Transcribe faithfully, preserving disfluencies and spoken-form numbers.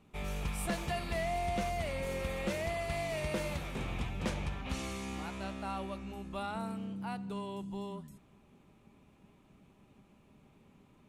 Sandali, matatawag mo bang adobo?